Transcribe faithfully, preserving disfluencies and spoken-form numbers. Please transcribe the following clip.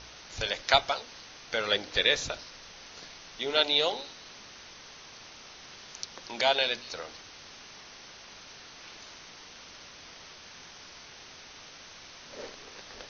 se le escapan, pero le interesa, y un anión gana electrones.